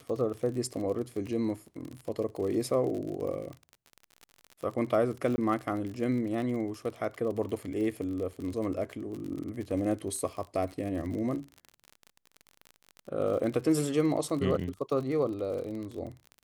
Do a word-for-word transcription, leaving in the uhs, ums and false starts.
الفترة اللي فاتت دي استمريت في الجيم فترة كويسة و فكنت عايز اتكلم معاك عن الجيم يعني وشوية حاجات كده برضو في الايه في, ال... في نظام الاكل والفيتامينات والصحة بتاعتي يعني عموما. آه، انت بتنزل الجيم اصلا دلوقتي م-م. الفترة دي ولا ايه النظام؟